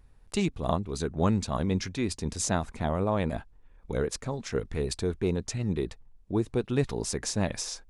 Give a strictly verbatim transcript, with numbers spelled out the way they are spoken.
Tea plant was at one time introduced into South Carolina, where its culture appears to have been attended with but little success.